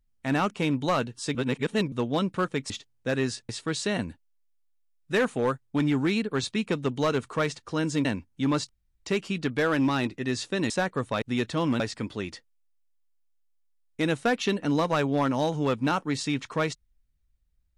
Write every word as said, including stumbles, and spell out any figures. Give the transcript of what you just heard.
and out came blood, significant the one perfect, that is, is for sin. Therefore, when you read or speak of the blood of Christ cleansing sin, you must take heed to bear in mind it is finished sacrifice, the atonement is complete. In affection and love I warn all who have not received Christ